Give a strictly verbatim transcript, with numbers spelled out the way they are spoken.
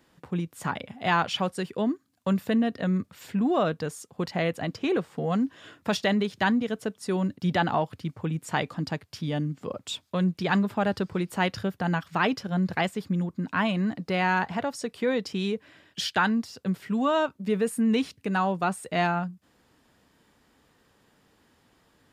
Polizei. Er schaut sich um und findet im Flur des Hotels ein Telefon, verständigt dann die Rezeption, die dann auch die Polizei kontaktieren wird. Und die angeforderte Polizei trifft dann nach weiteren dreißig Minuten ein. Der Head of Security stand im Flur. Wir wissen nicht genau, was er